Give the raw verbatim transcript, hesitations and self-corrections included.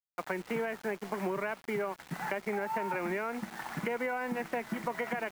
La ofensiva es un equipo muy rápido, casi no está en reunión. ¿Qué vio en este equipo? ¿Qué características